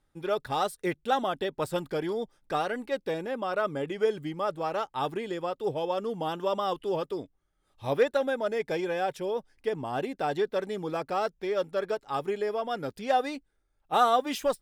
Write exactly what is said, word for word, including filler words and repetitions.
કેન્દ્ર ખાસ એટલા માટે પસંદ કર્યું કારણ કે તેને મારા મેડીવેલ વીમા દ્વારા આવરી લેવાતું હોવાનું માનવામાં આવતું હતું. હવે તમે મને કહી રહ્યા છો કે મારી તાજેતરની મુલાકાત તે અંતર્ગત આવરી લેવામાં નથી આવી? આ અવિશ્વસનીય છે.